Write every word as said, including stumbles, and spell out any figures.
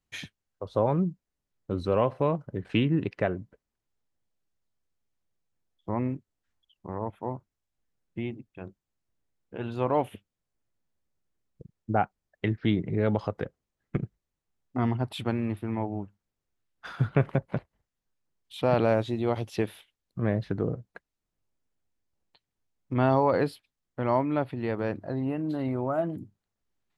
حصان، الزرافة، الفيل، الكلب. حصان، زرافة، فيل، الكلب. الزرافة. لا، الفيل إجابة خاطئة. أنا ما خدتش بالي إن في الموجود. سهلة يا سيدي، واحد صفر. ماشي دور. ما هو اسم العملة في اليابان؟ الين، يوان،